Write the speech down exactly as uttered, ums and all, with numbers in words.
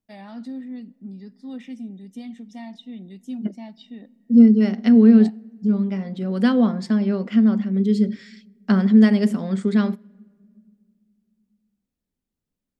对，然后就是你就做事情你就坚持不下去，你就静不下去。对对，哎，我有这对。种感觉，我在网上也有看到他们，就是，嗯，他们在那个小红书上